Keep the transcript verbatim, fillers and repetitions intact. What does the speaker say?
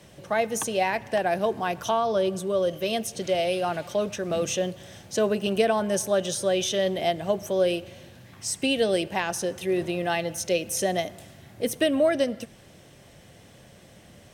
Privacy Act that I hope my colleagues will advance today on a cloture motion so we can get on this legislation and hopefully speedily pass it through the United States Senate. It's been more than three